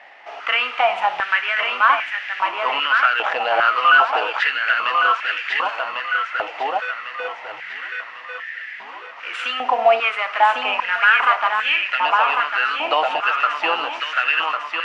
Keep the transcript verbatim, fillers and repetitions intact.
treinta en Santa María del Mar, con unos aerogeneradores de ochenta metros de altura, cinco muelles de atraque en Navarra también. También sabemos de dos estaciones, sabemos